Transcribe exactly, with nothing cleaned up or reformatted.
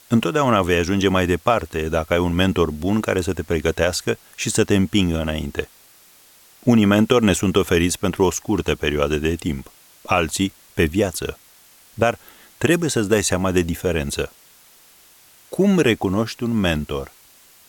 Întotdeauna vei ajunge mai departe dacă ai un mentor bun care să te pregătească și să te împingă înainte. Unii mentori ne sunt oferiți pentru o scurtă perioadă de timp, alții pe viață. Dar trebuie să-ți dai seama de diferență. Cum recunoști un mentor?